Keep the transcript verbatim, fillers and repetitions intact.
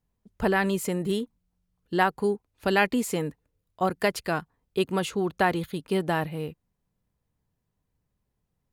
پھلانی سندھی لاکھو فلاٹی سندھ اور کچھ کا ایک مشہور تاریخی کردار ہے ۔